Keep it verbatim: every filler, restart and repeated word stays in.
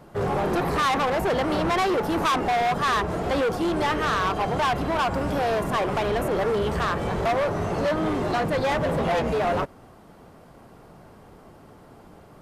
จุดขายของหนังสือเล่มนี้ไม่ได้อยู่ที่ความโป๊ค่ะแต่อยู่ที่เนื้อหาของพวกเราที่พวกเราทุ่มเทใส่ลงไปในหนังสือเล่มนี้ค่ะแล้วเรื่องเราจะแยกเป็นศิลปินเดียวแล้ว